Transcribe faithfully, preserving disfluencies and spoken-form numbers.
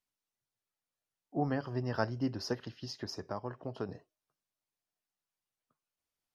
Omer vénéra l'idée de sacrifice que ces paroles contenaient.